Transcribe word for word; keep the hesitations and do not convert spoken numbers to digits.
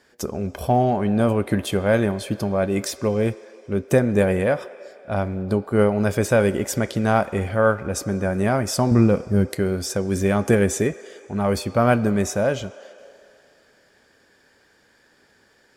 On prend une œuvre culturelle et ensuite on va aller explorer le thème derrière. Euh, donc euh, on a fait ça avec Ex Machina et Her la semaine dernière. Il semble euh, que ça vous ait intéressé. On a reçu pas mal de messages.